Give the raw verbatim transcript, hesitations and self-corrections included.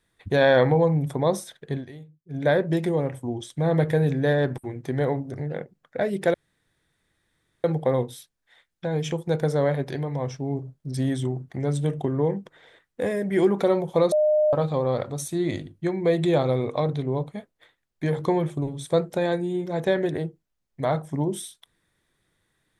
يعني عموما في مصر الايه اللاعب بيجري ورا الفلوس مهما كان اللاعب وانتمائه، اي كلام وخلاص. يعني شفنا كذا واحد، امام عاشور، زيزو، الناس دول كلهم آه، بيقولوا كلام وخلاص، قرارات ولا لا، بس ي- يوم ما يجي على الارض الواقع بيحكموا الفلوس. فانت يعني هتعمل ايه؟ معاك فلوس